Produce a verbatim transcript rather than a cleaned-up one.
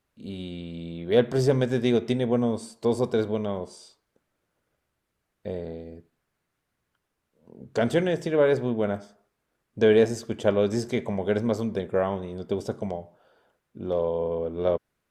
Y él precisamente, te digo, tiene buenos, dos o tres buenos eh, canciones, tiene varias muy buenas. Deberías escucharlo. Dices que como que eres más underground y no te gusta como lo, lo